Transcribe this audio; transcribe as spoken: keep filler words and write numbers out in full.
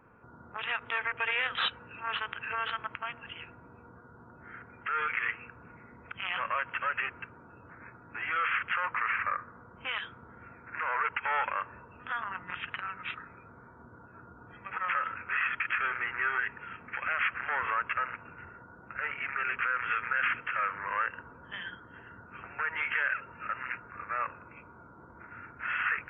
What happened to everybody else? Who was on the, who was on the plane with you? Bergie. Yeah. I, I did. You're a photographer? Yeah. Not a reporter? No, I'm a photographer. I'm a girl. This is between me and you. What happened was I done eighty milligrams of methadone, right? Yeah. And when you get um, about six